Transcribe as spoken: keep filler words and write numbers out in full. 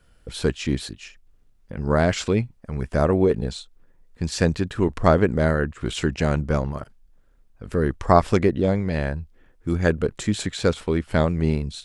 of such usage, and rashly, and without a witness, consented to a private marriage with Sir John Belmont, a very profligate young man who had but too successfully found means